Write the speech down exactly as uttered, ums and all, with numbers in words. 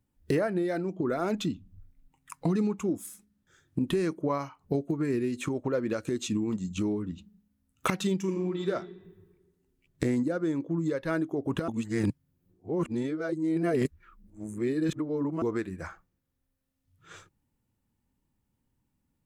Era neyanukula nti oli mutuufu, nteekwa okubeera ekyokulabirako ekirungi gy'oli. Kati ntunuulira. Enjaba enkulu yatandika okutambula nebanye naye buveere olumagoberera.